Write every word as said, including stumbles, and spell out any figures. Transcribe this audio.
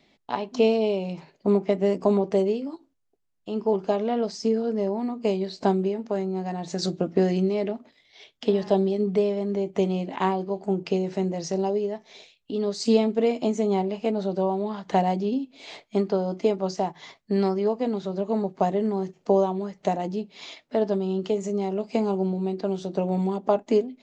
Hay que, como que te, como te digo, inculcarle a los hijos de uno que ellos también pueden ganarse su propio dinero, que ellos Claro, también deben de tener algo con que defenderse en la vida y no siempre enseñarles que nosotros vamos a estar allí en todo tiempo. O sea, no digo que nosotros como padres no es- podamos estar allí, pero también hay que enseñarlos que en algún momento nosotros vamos a partir